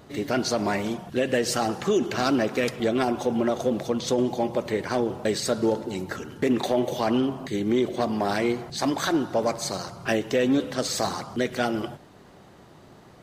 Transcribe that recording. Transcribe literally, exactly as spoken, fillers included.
ที่ทันสมัยและได้สร้างพื้นฐานให้แก่อย่างงานคมนาคมขนส่งของประเทศเฮาได้สะดวกยิ่งขึ้นเป็นของขวัญที่มีความหมายสำคัญประวัติศาสตร์ให้แก่ยุทธศาสตร์ในการ